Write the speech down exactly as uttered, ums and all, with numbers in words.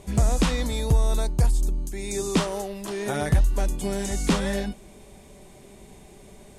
My baby one, I got to be alone with. I got my twenty twenty.